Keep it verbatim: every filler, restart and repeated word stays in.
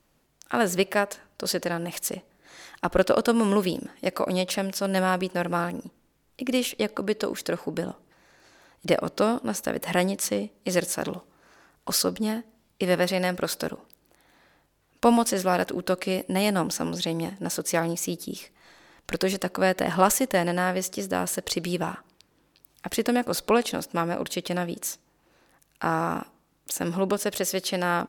Ale zvykat, to si teda nechci. A proto o tom mluvím, jako o něčem, co nemá být normální. I když jakoby to už trochu bylo. Jde o to nastavit hranici i zrcadlo. Osobně i ve veřejném prostoru. Pomoci zvládat útoky nejenom samozřejmě na sociálních sítích, protože takové té hlasité nenávisti zdá se přibývá. A přitom jako společnost máme určitě navíc. A jsem hluboce přesvědčená,